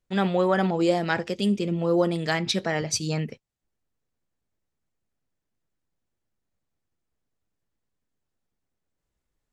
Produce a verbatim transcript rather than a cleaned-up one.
una muy buena movida de marketing, tiene muy buen enganche para la siguiente.